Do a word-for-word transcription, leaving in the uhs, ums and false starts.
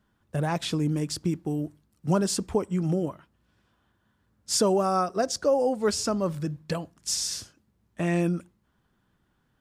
that actually makes people want to support you more. So uh, let's go over some of the don'ts. And